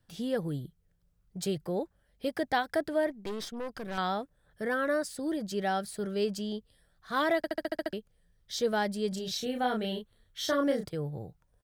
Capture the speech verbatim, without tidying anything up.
धीअ हुई, जेको हिकु ताक़तवर देशमुख राव राणा सूर्यजीराव सुर्वे जी हार खां पोइ शिवाजीअ जी शेवा में शामिल थियो हो।